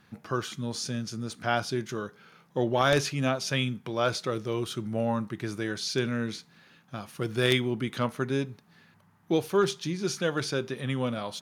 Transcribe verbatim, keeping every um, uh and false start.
personal sins in this passage, or or why is he not saying, blessed are those who mourn because they are sinners, uh, for they will be comforted? Well, first, Jesus never said to anyone else,